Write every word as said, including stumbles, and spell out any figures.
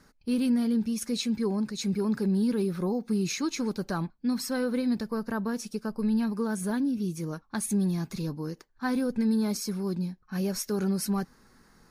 Ирина олимпийская чемпионка, чемпионка мира, Европы и еще чего-то там, но в свое время такой акробатики, как у меня, в глаза не видела, а с меня требует. Орет на меня сегодня, а я в сторону смотрю.